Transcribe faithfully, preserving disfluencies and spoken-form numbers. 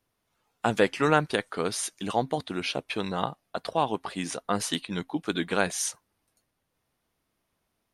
Avec l'Olympiakos, il remporte le championnat à trois reprises ainsi qu'une Coupe de Grèce.